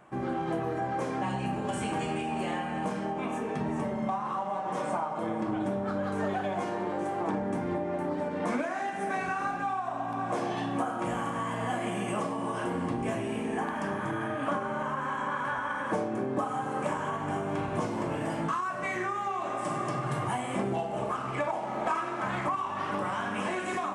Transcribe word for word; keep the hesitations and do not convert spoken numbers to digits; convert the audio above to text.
Lagi ko kasing timing yan. Maawan ko sa akin. Desperado! Magkalayo kailanman pagkakapul. Ate Luz! Ay, oo, ang gamo! Tangay ko! Promise!